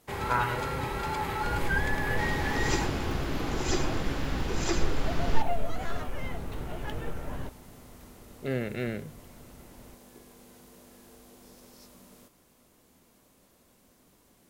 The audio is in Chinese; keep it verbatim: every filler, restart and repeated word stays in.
啊。嗯嗯。